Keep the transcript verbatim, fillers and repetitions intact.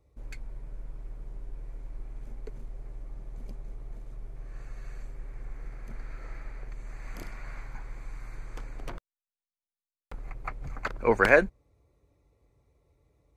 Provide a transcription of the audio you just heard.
Overhead.